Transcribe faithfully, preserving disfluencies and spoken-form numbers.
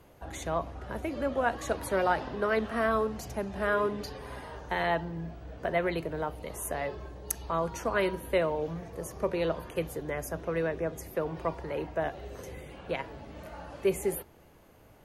Workshop. I think the workshops are like nine pounds, ten pounds, um, but they're really going to love this, so I'll try and film. There's probably a lot of kids in there, so I probably won't be able to film properly, but yeah, this is